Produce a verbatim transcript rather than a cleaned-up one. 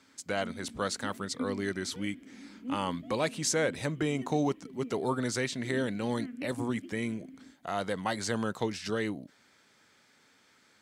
that in his press conference earlier this week. Um, but like he said, him being cool with with the organization here and knowing everything uh, that Mike Zimmer and Coach Dre